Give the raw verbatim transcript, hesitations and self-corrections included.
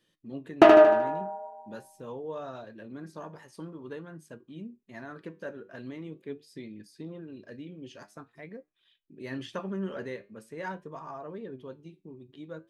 ممكن الالماني، بس هو الالماني صراحه بحسهم بيبقوا دايما سابقين. يعني انا ركبت الالماني وركبت الصيني. الصيني القديم مش احسن حاجه، يعني مش هتاخد منه الاداء، بس هي هتبقى عربيه بتوديك وبتجيبك